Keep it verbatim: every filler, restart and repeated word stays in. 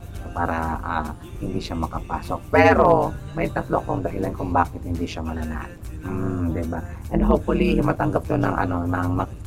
para uh, hindi siya makapasok. Pero may tatlo akong dahilan kung bakit hindi siya mananalo. Mm, diba? And hopefully matanggap to ng ano ng